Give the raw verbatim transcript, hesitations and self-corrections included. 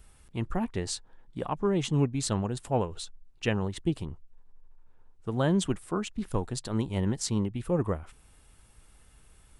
In practice, the operation would be somewhat as follows, generally speaking. The lens would first be focused on the animate scene to be photographed.